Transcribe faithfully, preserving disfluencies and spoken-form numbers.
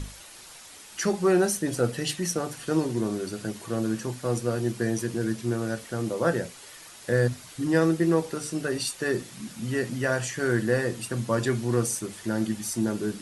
çok böyle nasıl diyeyim sana, teşbih sanatı falan uygulanıyor zaten Kur'an'da ve çok fazla hani benzetme, betimlemeler falan da var ya. Ee, dünyanın bir noktasında işte ye- yer şöyle, işte baca burası falan gibisinden böyle